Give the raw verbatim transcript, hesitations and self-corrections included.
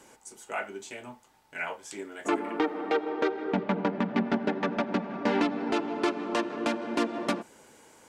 subscribe to the channel, and I hope to see you in the next video.